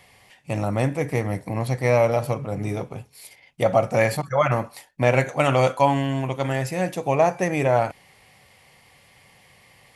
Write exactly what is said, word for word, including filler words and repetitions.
en la mente que me- uno se queda, ¿verdad? Sorprendido, pues. Y aparte de eso, que bueno, me, rec- bueno, lo- con lo que me decías del chocolate, mira.